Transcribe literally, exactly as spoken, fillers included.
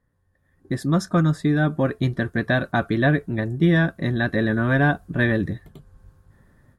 Es más conocida por interpretar a Pilar Gandía en la telenovela "Rebelde".